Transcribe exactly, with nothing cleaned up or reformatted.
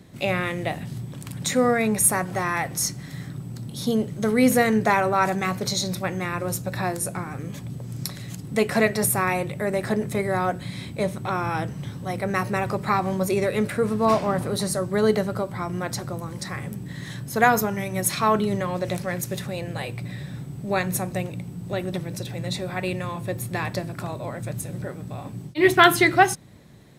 And Turing said that he the reason that a lot of mathematicians went mad was because um, they couldn't decide, or they couldn't figure out if uh, like a mathematical problem was either improvable or if it was just a really difficult problem that took a long time. So what I was wondering is, how do you know the difference between like when something, like the difference between the two? How do you know if it's that difficult or if it's improvable? In response to your question,